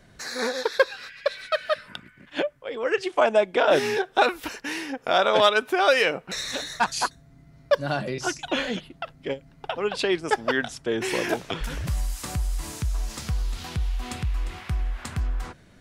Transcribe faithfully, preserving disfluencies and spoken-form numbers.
Wait, where did you find that gun? I don't want to tell you. Nice. Okay. Okay. I'm gonna change this weird space level.